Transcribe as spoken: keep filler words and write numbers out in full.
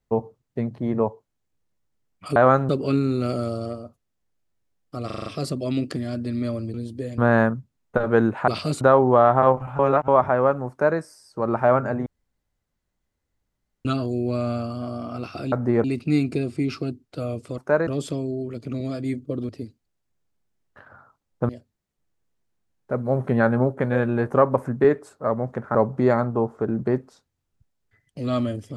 اتنين كيلو. حيوان. طب قلنا على حسب اه ممكن يعدي المية والمية بالنسبة يعني. تمام. طب على الحيوان حسب. ده هو هو هو هو حيوان مفترس ولا حيوان أليف؟ لا هو على حق حد ير- الاتنين كده، فيه شوية آه، مفترس. فراسة، ولكن هو قريب برضو تاني طب يعني. طب ممكن يعني ممكن اللي يتربى في البيت أو ممكن هربيه عنده في البيت. لا ما ينفعش.